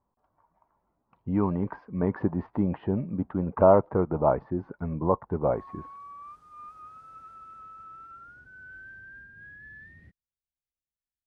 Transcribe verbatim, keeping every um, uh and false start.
Unix makes a distinction between character devices and block devices.